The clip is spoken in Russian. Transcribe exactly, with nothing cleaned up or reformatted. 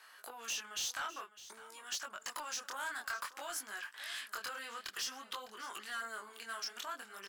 такого же масштаба, не масштаба, такого же плана, как Познер, которые вот живут долго, ну, Лиана Лунгина уже умерла давно,